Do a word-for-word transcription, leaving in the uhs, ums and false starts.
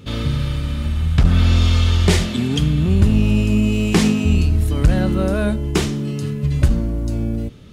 You and me forever.